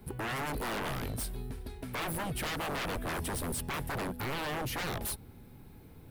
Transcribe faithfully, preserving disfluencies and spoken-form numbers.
Spirit Airlines. Every travel medical is inspected in our own shops.